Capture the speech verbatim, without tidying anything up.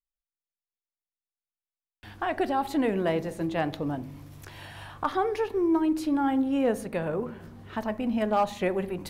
Hi, good afternoon, ladies and gentlemen. one hundred ninety-nine years ago, had I been here last year, it would have been